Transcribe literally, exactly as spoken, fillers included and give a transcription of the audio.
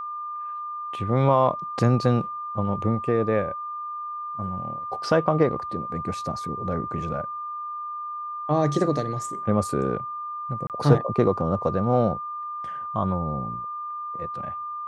自分は全然、あの、文系で、あの、国際関係学っていうのを勉強してたんですよ、大学時代。ああ、聞いたことあります。あります。なんか国際はい。関係学の中でも、あの、えっとね、